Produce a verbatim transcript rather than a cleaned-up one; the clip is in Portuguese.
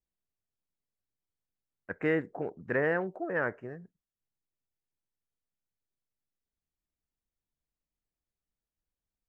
Aquele com- Dré é um conhaque, né?